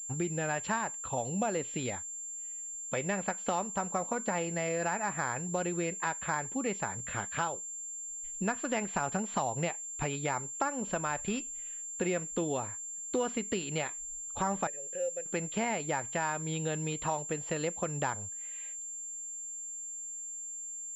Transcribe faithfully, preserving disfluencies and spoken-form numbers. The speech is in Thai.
บินนานาชาติของมาเลเซียไปนั่งซักซ้อมทำความเข้าใจในร้านอาหารบริเวณอาคารผู้โดยสารขาเข้านักแสดงสาวทั้งสองเนี่ยพยายามตั้งสมาธิเตรียมตัวตัวสิติเนี่ยความฝันของเธอมันเป็นแค่อยากจะมีเงินมีทองเป็นเซเลบคนดัง